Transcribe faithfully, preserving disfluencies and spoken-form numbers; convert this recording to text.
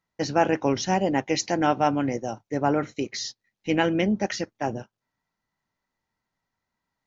es va recolzar en aquesta nova moneda de valor fix, finalment acceptada.